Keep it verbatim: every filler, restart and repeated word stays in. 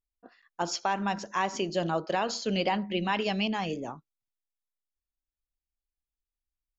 els fàrmacs àcids o neutrals s'uniran primàriament a ella.